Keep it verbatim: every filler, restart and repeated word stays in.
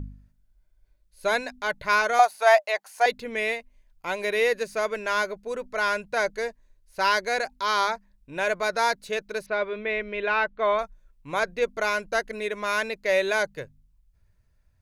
सन् अठारह सय एकसठिमे अङ्ग्रेजसब नागपुर प्रान्तक सागर आ नर्बदा क्षेत्रसबमे मिला कऽ मध्य प्रान्तक निर्माण कयलक।